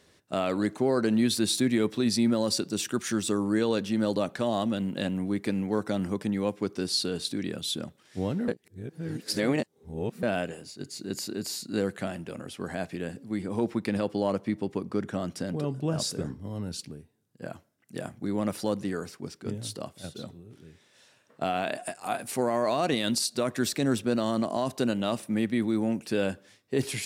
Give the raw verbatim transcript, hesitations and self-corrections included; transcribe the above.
uh, record and use this studio, please email us at the scriptures are real at gmail dot com, and, and we can work on hooking you up with this uh, studio. So wonderful. It's doing it. Yeah, it is. It's it's it's they're kind donors. We're happy to. We hope we can help a lot of people put good content. Well, bless out there. them, honestly. Yeah, yeah. We want to flood the earth with good yeah, stuff. Absolutely. So. Uh, I, for our audience, Doctor Skinner's been on often enough. Maybe we won't uh, introduce